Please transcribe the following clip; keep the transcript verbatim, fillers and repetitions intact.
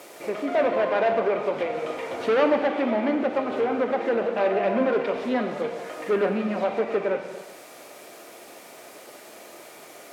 Necesita los aparatos de ortopedia. Llevamos hasta este momento, estamos llegando casi a los, al, al número ochocientos de los niños bajo este tratamiento.